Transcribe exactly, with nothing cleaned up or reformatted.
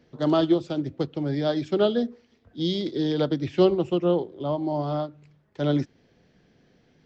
a mayo se han dispuesto medidas adicionales y eh, la petición nosotros la vamos a canalizar.